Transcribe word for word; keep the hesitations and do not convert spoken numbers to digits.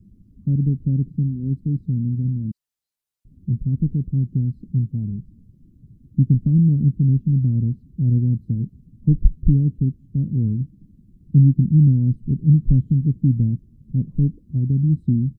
Heidelberg Catechism Lord's Day sermons on Wednesdays, and topical podcasts on Fridays. You can find more information about us at our website, hope p r church dot org, and you can email us with any questions or feedback at hope r w c